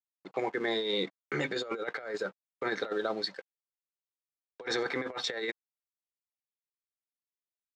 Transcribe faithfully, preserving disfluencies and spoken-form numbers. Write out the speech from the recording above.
como que me, me empezó a doler la cabeza con el trago y la música. Por eso fue que me marché ahí.